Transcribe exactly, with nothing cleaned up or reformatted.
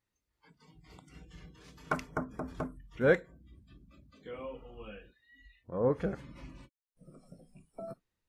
Jake? Go away. Okay.